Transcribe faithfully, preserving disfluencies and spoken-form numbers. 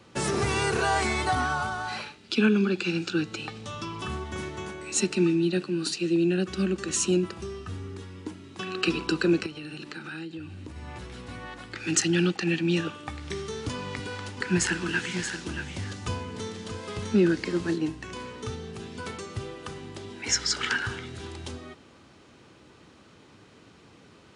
Quiero al hombre que hay dentro de ti. Ese que me mira como si adivinara todo lo que siento. El que evitó que me cayera del caballo. Que me enseñó a no tener miedo. Que me salvó la vida, salvó la vida. Mi vaquero valiente. Mi susurrador.